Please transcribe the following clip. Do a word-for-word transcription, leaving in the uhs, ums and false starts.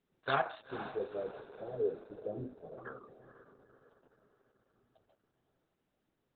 That's the fire to gunpowder.